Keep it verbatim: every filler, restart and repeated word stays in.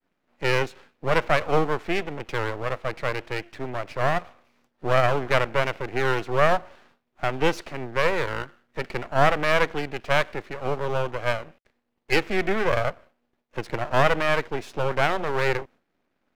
is, what if I overfeed the material? What if I try to take too much off? Well, we've got a benefit here as well. On this conveyor, it can automatically detect if you overload the head. If you do that, it's going to automatically slow down the rate